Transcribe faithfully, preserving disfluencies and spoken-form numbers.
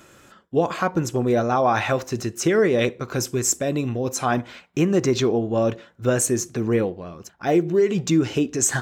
What happens when we allow our health to deteriorate because we're spending more time in the digital world versus the real world? I really do hate to sound